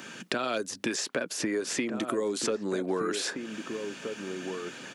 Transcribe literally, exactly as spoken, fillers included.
Todd's dyspepsia seemed to grow suddenly worse.